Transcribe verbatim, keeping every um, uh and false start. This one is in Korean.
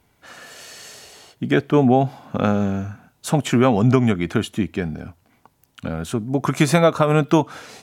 이게 또 뭐 성취를 위한 원동력이 될 수도 있겠네요. 그래서 뭐 그렇게 생각하면은 또